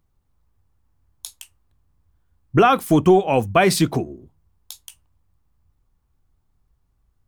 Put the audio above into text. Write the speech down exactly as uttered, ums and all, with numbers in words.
Black photo of bicycle.